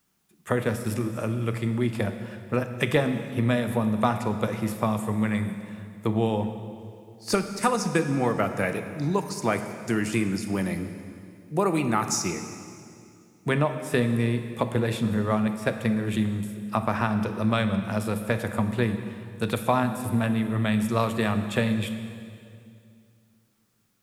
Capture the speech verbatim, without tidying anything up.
protesters are looking weaker. But again, he may have won the battle, but he's far from winning the war. So tell us a bit more about that. It looks like the regime is winning. What are we not seeing? We're not seeing the population of Iran accepting the regime's upper hand at the moment as a fait accompli. The defiance of many remains largely unchanged.